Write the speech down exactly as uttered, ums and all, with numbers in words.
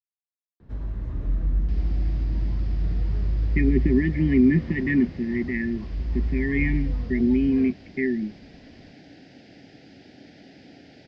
It was originally misidentified as Fusarium graminearum.